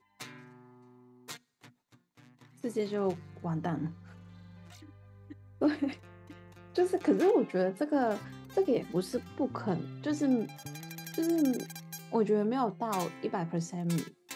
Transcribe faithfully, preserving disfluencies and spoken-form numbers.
世界就完蛋了。对，就是，可是我觉得这个这个也不是不可能，就是就是我觉得没有到一百 percent